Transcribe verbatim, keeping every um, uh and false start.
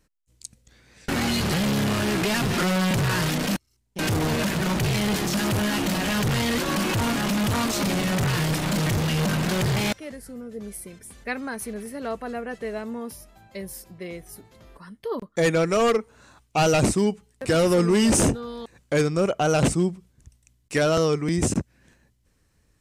Que eres uno de mis simps. Karma, si nos dice la palabra te damos en de su... ¿Cuánto? En honor a la sub que ha dado Luis. No. En honor a la sub que ha dado Luis.